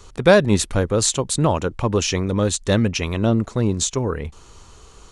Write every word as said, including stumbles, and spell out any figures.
The bad newspaper stops not at publishing the most damaging and unclean story.